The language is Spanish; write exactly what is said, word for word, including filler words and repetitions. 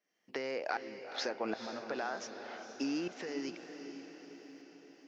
de, o sea, con las manos peladas y se dedica